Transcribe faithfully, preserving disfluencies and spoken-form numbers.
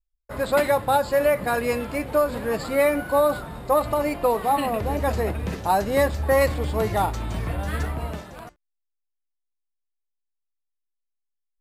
Oiga, pásele calientitos, recién tostaditos, vamos, véngase, a diez pesos, oiga.